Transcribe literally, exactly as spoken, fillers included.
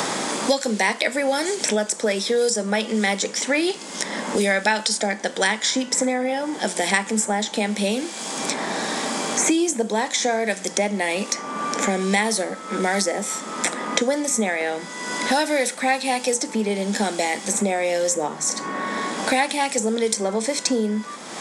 Welcome back, everyone, to Let's Play Heroes of Might and Magic three. We are about to start the Black Sheep scenario of the Hack and Slash campaign. Seize the Black Shard of the Dead Knight from Mazur Marzeth to win the scenario. However, if Craghack is defeated in combat, the scenario is lost. Craghack is limited to level fifteen,